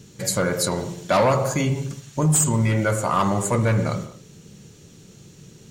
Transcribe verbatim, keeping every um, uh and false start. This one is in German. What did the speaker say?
Menschenrechtsverletzungen, Dauerkriegen und zunehmender Verarmung von Ländern.